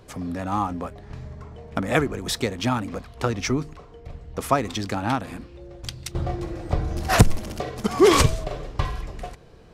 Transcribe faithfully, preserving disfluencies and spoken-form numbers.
from then on, but I mean, everybody was scared of Johnny, but to tell you the truth, the fight had just gone out of him.